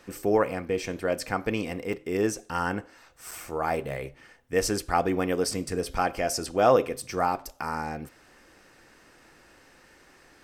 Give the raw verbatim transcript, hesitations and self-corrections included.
for Ambition Threads Company, and it is on Friday. This is probably when you're listening to this podcast as well. It gets dropped on